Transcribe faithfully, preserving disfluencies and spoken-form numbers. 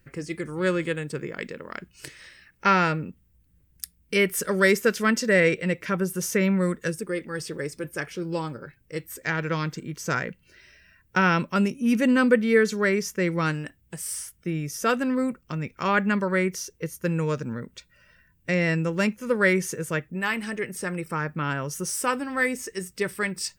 because you could really get into the Iditarod. Um, it's a race that's run today, and it covers the same route as the Great Mercy race, but it's actually longer. It's added on to each side. Um, on the even numbered years race, they run a, the southern route. On the odd number rates, it's the northern route. And the length of the race is like nine hundred seventy-five miles. The southern race is different